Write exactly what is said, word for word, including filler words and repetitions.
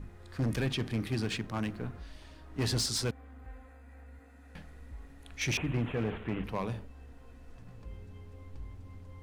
când trece prin criză și panică este să se și și din cele spirituale,